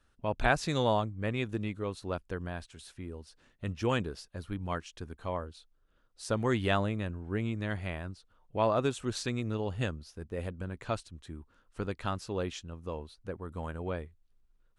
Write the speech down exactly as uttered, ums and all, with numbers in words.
While passing along, many of the Negroes left their masters' fields and joined us as we marched to the cars. Some were yelling and wringing their hands, while others were singing little hymns that they had been accustomed to for the consolation of those that were going away.